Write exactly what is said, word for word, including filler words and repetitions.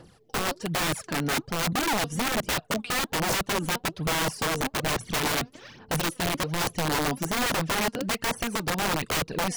От Донска на Плабала взят Океан ползата запътувала со Западна Австралия. Здравствените власти на Нов Зеланд велят дека се задоволни од